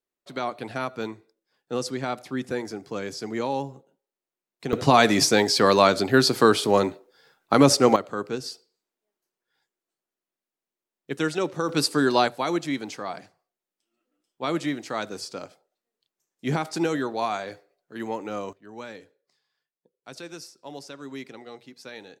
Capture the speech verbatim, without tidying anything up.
about can happen unless we have three things in place, and we all can apply these things to our lives. And here's the first one. I must know my purpose. If there's no purpose for your life, why would you even try? Why would you even try this stuff? You have to know your why, or you won't know your way. I say this almost every week, and I'm going to keep saying it.